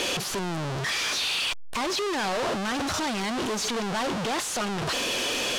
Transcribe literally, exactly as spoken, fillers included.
As you know, my plan is to invite guests on the